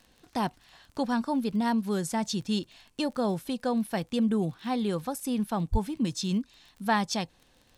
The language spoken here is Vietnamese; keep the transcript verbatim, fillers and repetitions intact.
phức tạp, Cục Hàng không Việt Nam vừa ra chỉ thị yêu cầu phi công phải tiêm đủ hai liều vaccine phòng covid mười chín và trải